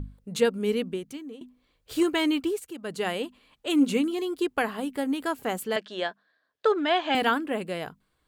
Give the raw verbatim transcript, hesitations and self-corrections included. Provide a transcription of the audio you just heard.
जब मेरे बेटे ने ह्यूमैनिटीज़ के बजाय इंजीनियरिंग की पढ़ाई करने का फैसला किया तो मैं हैरान रह गया।